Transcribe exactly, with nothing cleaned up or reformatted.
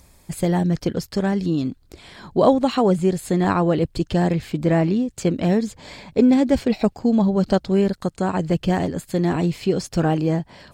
سلامة الأستراليين. وأوضح وزير الصناعة والابتكار الفيدرالي تيم إيرز إن هدف الحكومة هو تطوير قطاع الذكاء الاصطناعي في أستراليا